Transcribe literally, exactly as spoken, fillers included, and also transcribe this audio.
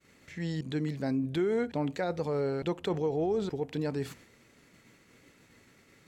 Puis deux mille vingt-deux, dans le cadre d'Octobre Rose, pour obtenir des fonds